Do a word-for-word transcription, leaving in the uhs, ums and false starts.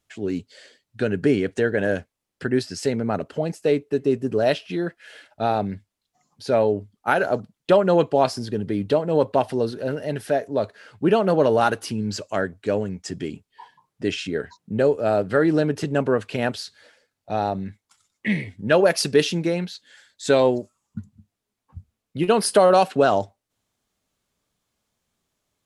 actually going to be, if they're going to produce the same amount of points they that they did last year. Um, so I, I don't know what Boston's going to be. Don't know what Buffalo's. And, and in fact, look, we don't know what a lot of teams are going to be this year. No, uh, very limited number of camps, um, no exhibition games. So you don't start off well